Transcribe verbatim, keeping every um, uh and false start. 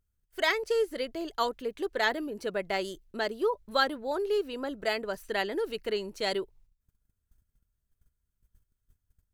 Franchise retail అవుట్లెట్లు ప్రారంభించబడ్డాయి మరియు వారు only Vimal brand వస్త్రాలను విక్రయించారు.